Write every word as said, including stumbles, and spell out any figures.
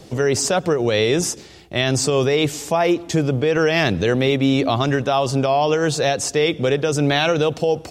very separate ways. And so they fight to the bitter end. There may be one hundred thousand dollars at stake, but it doesn't matter. They'll pull,